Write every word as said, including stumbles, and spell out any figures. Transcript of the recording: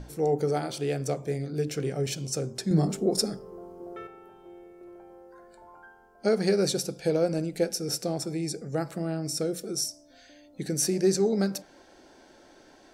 floor because it actually ends up being literally ocean, so too much water. Over here there's just a pillow, and then you get to the start of these wraparound sofas. You can see these are all meant to